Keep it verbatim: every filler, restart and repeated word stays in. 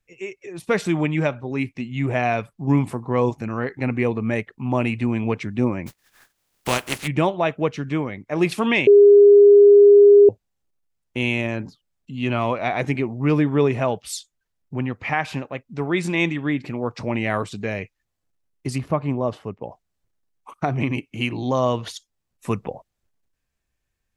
especially when you have belief that you have room for growth and are going to be able to make money doing what you're doing. But if you don't like what you're doing, at least for me, and, you know, I think it really, really helps when you're passionate. Like the reason Andy Reid can work twenty hours a day is he fucking loves football. I mean, he, he loves football.